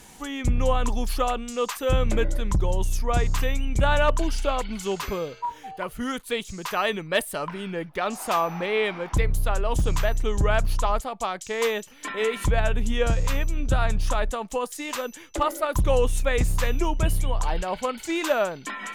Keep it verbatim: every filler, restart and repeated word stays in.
Stream nur ein Rufschaden-Nutte mit dem Ghostwriting deiner Buchstabensuppe. Da fühlt sich mit deinem Messer wie ne ganze Armee, mit dem Style aus dem Battle-Rap-Starter-Paket. Ich werde hier eben dein Scheitern forcieren, passt als Ghostface, denn du bist nur einer von vielen.